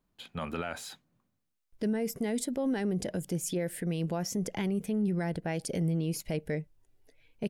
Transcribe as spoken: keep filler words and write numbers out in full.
nonetheless. The most notable moment of this year for me wasn't anything you read about in the newspaper. It